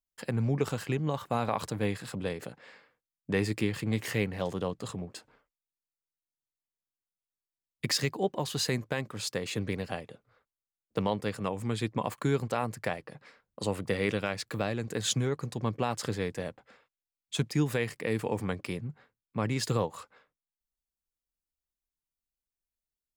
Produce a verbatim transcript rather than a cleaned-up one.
en de moedige glimlach waren achterwege gebleven. Deze keer ging ik geen heldendood tegemoet. Ik schrik op als we Saint Pancras Station binnenrijden. De man tegenover me zit me afkeurend aan te kijken, alsof ik de hele reis kwijlend en snurkend op mijn plaats gezeten heb. Subtiel veeg ik even over mijn kin, maar die is droog.